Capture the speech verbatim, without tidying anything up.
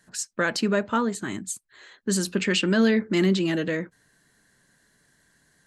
brought to you by PolyScience. This is Patricia Miller, Managing Editor.